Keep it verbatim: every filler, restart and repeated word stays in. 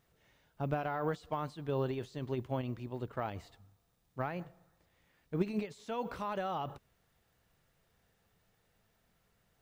about our responsibility of simply pointing people to Christ, right? And we can get so caught up